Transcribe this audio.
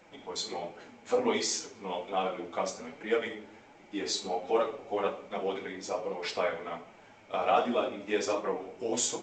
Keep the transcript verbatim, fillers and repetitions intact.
i koje smo vrlo iscrpno naveli u kaznenoj prijavi, gdje smo korak po korak navodili zapravo šta je ona radila i gdje je zapravo osoba